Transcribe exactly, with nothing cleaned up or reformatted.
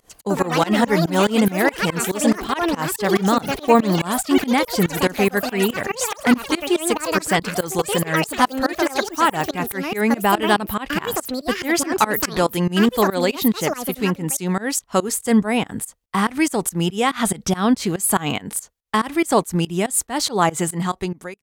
Over one hundred million Americans listen to podcasts every month, forming lasting connections with their favorite creators. And fifty-six percent of those listeners have purchased a product after hearing about it on a podcast. But there's an art to building meaningful relationships between consumers, hosts, and brands. Ad Results Media has it down to a science. Ad Results Media specializes in helping break